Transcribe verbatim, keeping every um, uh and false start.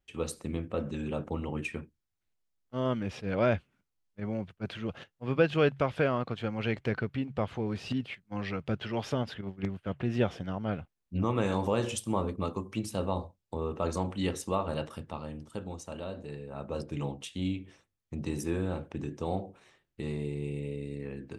Tu vois, c'était même pas de la bonne nourriture. Non, mais c'est vrai. Mais bon, on peut pas toujours, on peut pas toujours être parfait, hein. Quand tu vas manger avec ta copine, parfois aussi, tu manges pas toujours sain parce que vous voulez vous faire plaisir, c'est normal. Non, mais en vrai, justement, avec ma copine, ça va. Euh, par exemple, hier soir, elle a préparé une très bonne salade euh, à base de lentilles, des œufs, un peu de thon et